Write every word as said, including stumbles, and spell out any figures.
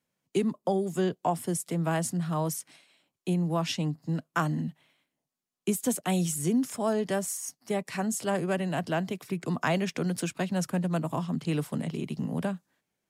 im Oval Office, dem Weißen Haus in Washington, an. Ist das eigentlich sinnvoll, dass der Kanzler über den Atlantik fliegt, um eine Stunde zu sprechen? Das könnte man doch auch am Telefon erledigen, oder?